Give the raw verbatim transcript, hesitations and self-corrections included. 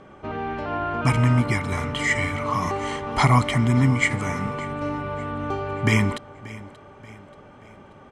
بر نمی گردند شعرها، پراکنده نمی شوند.